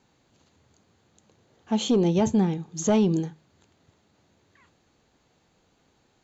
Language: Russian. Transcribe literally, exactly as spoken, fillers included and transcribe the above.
афина я знаю взаимно